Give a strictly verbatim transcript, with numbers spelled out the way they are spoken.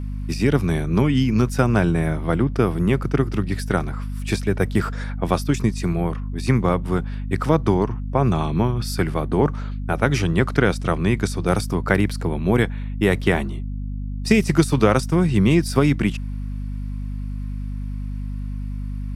резервная, но и национальная валюта в некоторых других странах, в числе таких Восточный Тимор, Зимбабве, Эквадор, Панама, Сальвадор, а также некоторые островные государства Карибского моря и Океании. Все эти государства имеют свои причины